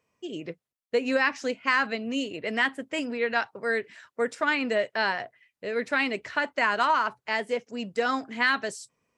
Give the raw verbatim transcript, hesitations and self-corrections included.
need, that you actually have a need. And that's the thing. We are not, we're, we're trying to, uh, we're trying to cut that off as if we don't have a